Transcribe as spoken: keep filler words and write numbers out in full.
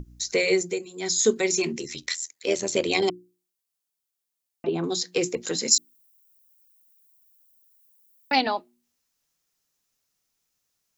ustedes de niñas súper científicas. Esas serían las que haríamos este proceso. Bueno,